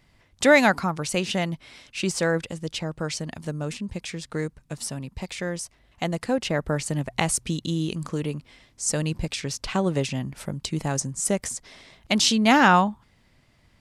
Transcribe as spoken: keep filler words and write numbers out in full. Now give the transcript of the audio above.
During our conversation, she served as the chairperson of the Motion Pictures Group of Sony Pictures and the co-chairperson of S P E, including Sony Pictures Television from two thousand six, and she now